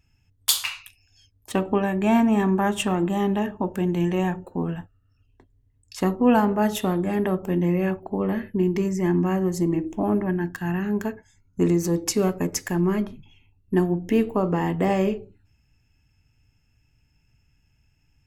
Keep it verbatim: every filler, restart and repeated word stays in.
Chakula gani ambacho Waganda hupendelea kula? Chakula ambacho Waganda hupendelea kula ni ndizi ambazo zimepondwa na karanga zilizotiwa katika maji na hupikwa baadaye